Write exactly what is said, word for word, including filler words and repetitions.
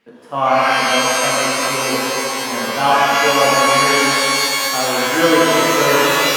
the time of Sunday school and about four years. I was really encouraged